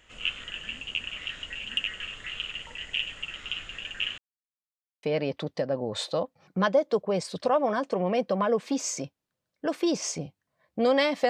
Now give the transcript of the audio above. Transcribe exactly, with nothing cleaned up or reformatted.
Ferie tutte ad agosto, ma detto questo, trova un altro momento, ma lo fissi, lo fissi. Non è